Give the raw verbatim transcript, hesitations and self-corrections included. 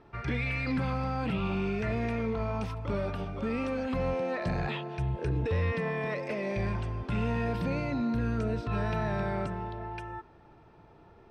빗머리에 rough but we'll get there if he knows how.